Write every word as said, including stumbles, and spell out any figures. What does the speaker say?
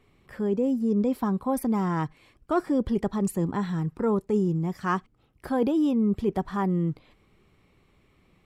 เคยได้ยินได้ฟังโฆษณาก็คือผลิตภัณฑ์เสริมอาหารโปรตีนนะคะเคยได้ยินผลิตภัณฑ์